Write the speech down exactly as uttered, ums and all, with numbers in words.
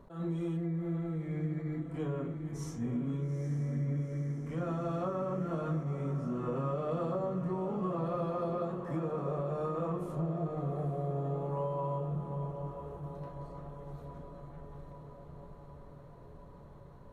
من كأس كان مزاجها كافورا